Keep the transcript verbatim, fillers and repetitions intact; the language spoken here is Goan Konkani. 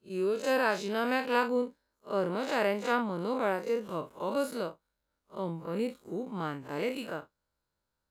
ई ओ च्या राजीनाम्याक लागून कर्मचाऱ्यांच्या मनोबळाचेर धपको बसलो. कंपनींत खूब मानताले तिका.